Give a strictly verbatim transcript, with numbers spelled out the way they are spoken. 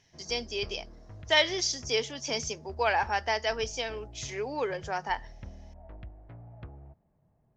时间节点，在日食结束前醒不过来的话，大家会陷入植物人状态。